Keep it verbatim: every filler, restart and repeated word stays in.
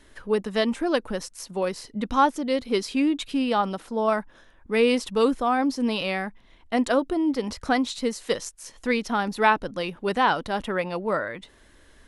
with the ventriloquist's voice, deposited his huge key on the floor, raised both arms in the air, and opened and clenched his fists three times rapidly without uttering a word.